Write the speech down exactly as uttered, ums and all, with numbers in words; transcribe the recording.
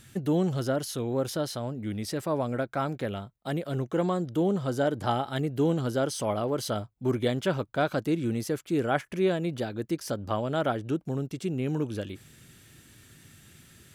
दोन हजार स वर्सा सावन युनिसेफा वांगडा काम केलां आनी अनुक्रमान दोन हजार धा आनी दोन हजार सोळा वर्सा भुरग्यांच्या हक्कां खातीर युनिसेफची राष्ट्रीय आनी जागतीक सद्भावना राजदूत म्हुणून तिची नेमणूक जाली.